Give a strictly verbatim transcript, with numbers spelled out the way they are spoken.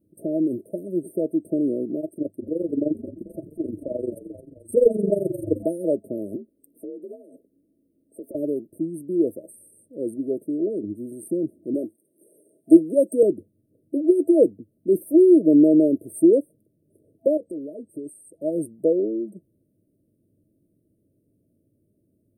time in Calvary chapter twenty-eight, matching up the day of the month of the Father. So we match the battle plan for the God. So Father, please be with us as we go through your word. In Jesus' name, amen. The wicked, the wicked, they flee when no man pursueth, but the righteous are as bold